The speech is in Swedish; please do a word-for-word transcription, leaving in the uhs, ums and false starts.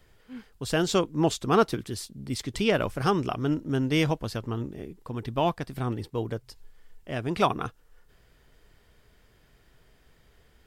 Och sen så måste man naturligtvis diskutera och förhandla, men, men det hoppas jag att man kommer tillbaka till förhandlingsbordet även Klarna.